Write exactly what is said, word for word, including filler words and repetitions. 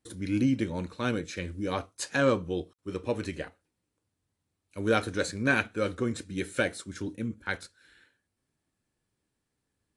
to be leading on climate change, we are terrible with the poverty gap. And without addressing that, there are going to be effects which will impact